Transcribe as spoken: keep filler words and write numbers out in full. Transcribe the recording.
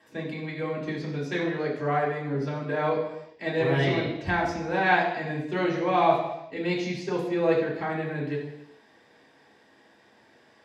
thinking we go into. Sometimes say when you're like driving or zoned out, and then right. when someone taps into that and then throws you off, it makes you still feel like you're kind of in a di-